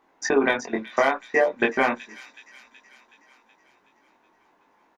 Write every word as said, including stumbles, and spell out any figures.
durante la infancia de Francis.